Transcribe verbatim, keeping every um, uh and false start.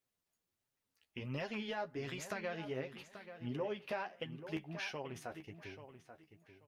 Energia berriztagarriek milioika enplegu sor lezakete.